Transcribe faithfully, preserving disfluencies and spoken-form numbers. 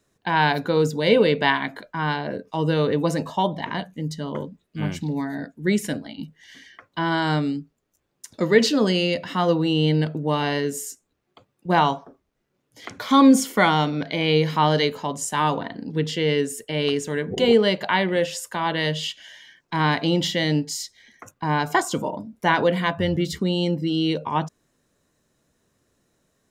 uh, goes way, way back, uh, although it wasn't called that until much mm. more recently. Um, originally, Halloween was, well, comes from a holiday called Samhain, which is a sort of Gaelic, Irish, Scottish, uh, ancient uh, festival that would happen between the autumn